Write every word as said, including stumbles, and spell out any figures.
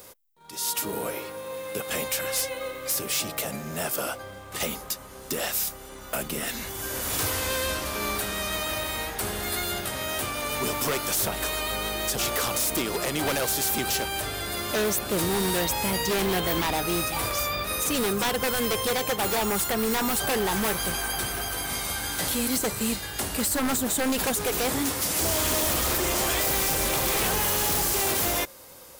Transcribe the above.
Destroy the paintress, so she can never paint death again. We'll break the cycle, so she can't steal anyone else's future. Este mundo está lleno de maravillas. Sin embargo, donde quiera que vayamos, caminamos con la muerte. ¿Quieres decir que somos los únicos que quedan?